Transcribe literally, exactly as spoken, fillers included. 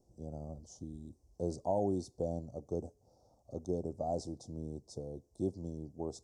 you know, and she has always been a good, a good advisor to me to give me worst